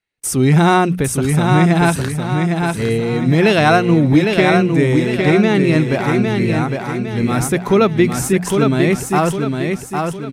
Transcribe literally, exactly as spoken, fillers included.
צוין, פסח שמח, מילר היה לנו וויקנד די מעניין באנגליה, למעשה כל הביג סיקס למעט ארט